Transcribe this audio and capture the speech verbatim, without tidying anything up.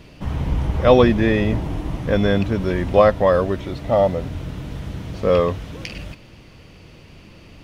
L E D and then to the black wire, which is common. So